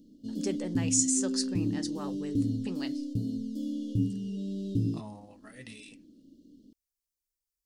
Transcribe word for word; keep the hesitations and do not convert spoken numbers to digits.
did a nice silk screen as well with Penguin. Alrighty.